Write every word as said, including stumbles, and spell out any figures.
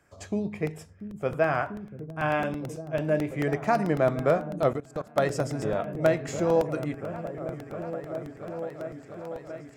toolkit for that, and and then if you're an Academy member over at Scott Space Lessons, yeah. make sure that you